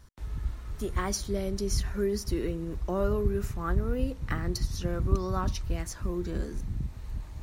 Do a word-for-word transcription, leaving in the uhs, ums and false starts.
The island is host to an oil refinery and several large gas holders.